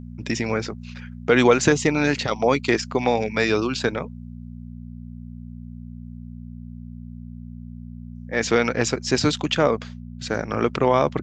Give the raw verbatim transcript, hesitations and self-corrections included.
Tantísimo eso. Pero igual ustedes tienen el chamoy, que es como medio dulce, ¿no? Eso, eso, eso he escuchado. O sea, no lo he probado